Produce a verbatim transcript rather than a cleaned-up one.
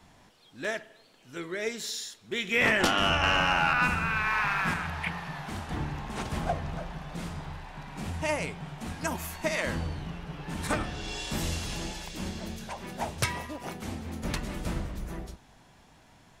Let the race begin! Hey, no fair!